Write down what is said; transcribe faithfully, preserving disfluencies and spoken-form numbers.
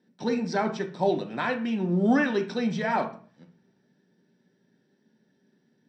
cleans out your colon, and I mean really cleans you out.